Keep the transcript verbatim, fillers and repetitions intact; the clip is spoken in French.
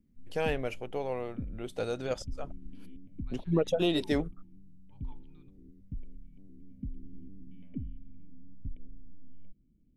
Et match retour dans le, le stade adverse, c'est ça? Du coup, le match aller, il était où?